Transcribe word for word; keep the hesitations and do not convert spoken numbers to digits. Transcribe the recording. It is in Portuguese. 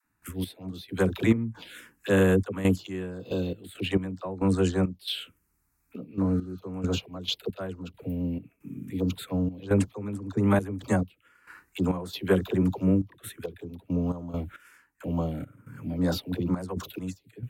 evolução do cibercrime, eh, também aqui eh, eh, o surgimento de alguns agentes, não, não vou chamar-lhes estatais, mas com, digamos que são agentes pelo menos um bocadinho mais empenhados. E não é o cibercrime comum, porque o cibercrime comum é uma, é uma, é uma ameaça um bocadinho mais oportunística,